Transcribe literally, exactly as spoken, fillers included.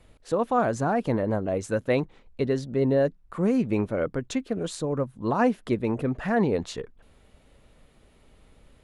So far as I can analyze the thing, it has been a craving for a particular sort of life-giving companionship.